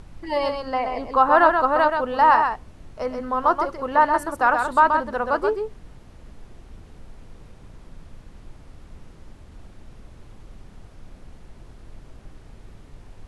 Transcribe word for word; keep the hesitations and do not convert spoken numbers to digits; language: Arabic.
ال- القاهرة القاهرة كلها، المناطق كلها الناس ما تعرفش بعض للدرجة دي.